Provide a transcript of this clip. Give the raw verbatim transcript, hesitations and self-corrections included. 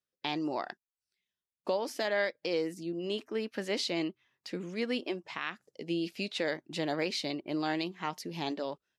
and more. Goalsetter is uniquely positioned to really impact the future generation in learning how to handle